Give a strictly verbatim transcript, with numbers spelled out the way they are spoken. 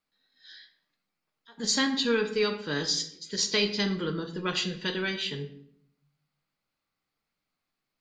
At the center of the obverse is the state emblem of the Russian Federation.